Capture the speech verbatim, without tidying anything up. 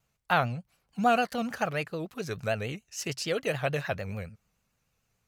आं माराथन खारनायखौ फोजोबनानै सेथिआव देरहानो हादोंमोन।